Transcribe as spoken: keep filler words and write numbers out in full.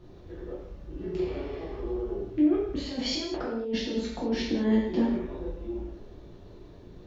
Ну, совсем, конечно, скучно это.